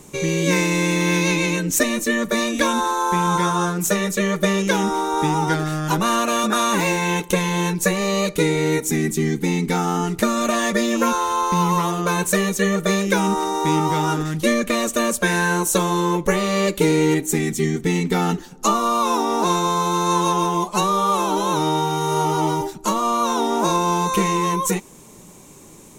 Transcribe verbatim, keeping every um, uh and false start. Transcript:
Bien, since you've been gone, been gone, since you've been gone, been gone. I'm out of my head, can't take it since you've been gone. Could I be wrong, be wrong, but since you've been gone, been gone. You cast a spell, so break it since you've been gone. Oh, oh, oh, oh, oh, can't take